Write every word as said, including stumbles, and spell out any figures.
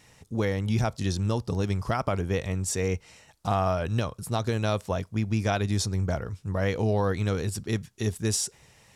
wherein you have to just milk the living crap out of it and say, uh, no, it's not good enough. Like we, we got to do something better. Right. Or, you know, it's, if, if this